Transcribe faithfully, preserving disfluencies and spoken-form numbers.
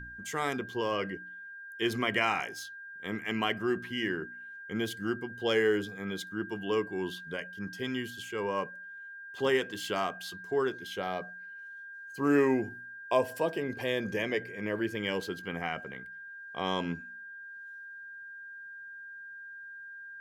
I'm trying to plug is my guys and, and my group here, and this group of players and this group of locals that continues to show up, play at the shop, support at the shop through a fucking pandemic and everything else that's been happening. Um,